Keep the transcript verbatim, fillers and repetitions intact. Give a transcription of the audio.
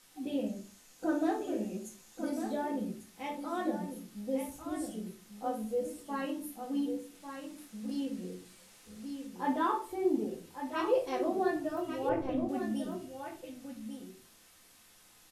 They commemorates this journey and honors this history of this fine, sweet beverage. Adoption Day. Have you ever wondered what it would be?